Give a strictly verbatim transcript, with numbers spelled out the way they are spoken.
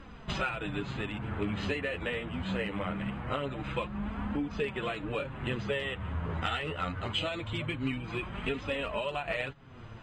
side of the city. When you say that name, you saying my name. I don't give a fuck who take it like what. You know what I'm saying? I ain't, I'm, I'm trying to keep it music. You know what I'm saying? All I ask